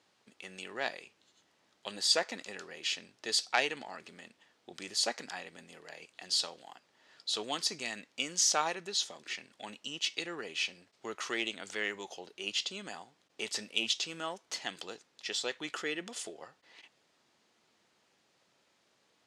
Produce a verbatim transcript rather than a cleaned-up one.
in the array. On the second iteration, this item argument will be the second item in the array, and so on. So once again, inside of this function, on each iteration, we're creating a variable called H T M L. It's an H T M L template, just like we created before.